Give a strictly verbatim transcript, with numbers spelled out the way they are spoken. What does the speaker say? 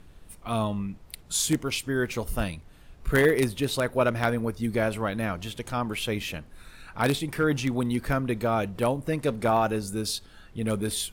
um, super spiritual thing. Prayer is just like what I'm having with you guys right now, just a conversation. I just encourage you, when you come to God, don't think of God as this, you know, this